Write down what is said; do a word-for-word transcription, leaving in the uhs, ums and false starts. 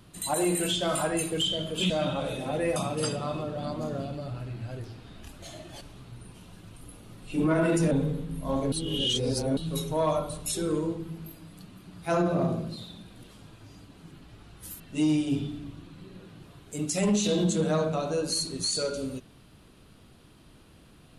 Hare Krishna, Hare Krishna, Krishna Hare Hare, Hare Rama, Rama Rama, Hare Hare. Humanitarian organizations purport to help others. The intention to help others is certainly